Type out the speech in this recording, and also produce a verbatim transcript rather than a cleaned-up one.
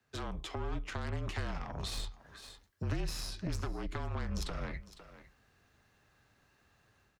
On Toy Training Cows. This is the Week on Wednesday.